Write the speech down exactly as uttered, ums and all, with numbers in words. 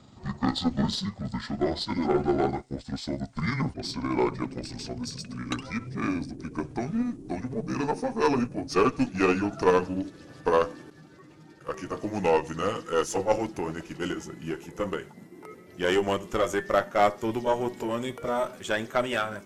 Então tinha dois ciclos, deixa eu dar uma acelerada lá na construção do trilho. Vou acelerar aqui a construção desses trilhos aqui, porque os duplicantes estão de, tão de bobeira na favela aí, pô. Certo? E aí eu trago pra... Aqui tá como nove, né? É só Marrotone aqui, beleza. E aqui também. E aí eu mando trazer pra cá todo o Marrotone pra já encaminhar, né?